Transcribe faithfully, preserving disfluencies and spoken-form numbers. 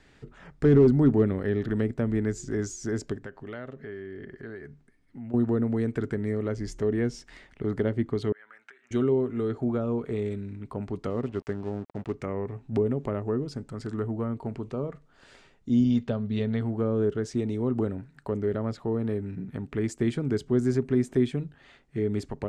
Pero es muy bueno, el remake también es, es espectacular, eh, eh, muy bueno, muy entretenido las historias, los gráficos obviamente. Yo lo, lo he jugado en computador, yo tengo un computador bueno para juegos, entonces lo he jugado en computador. Y también he jugado de Resident Evil, bueno, cuando era más joven en, en PlayStation. Después de ese PlayStation, eh, mis papás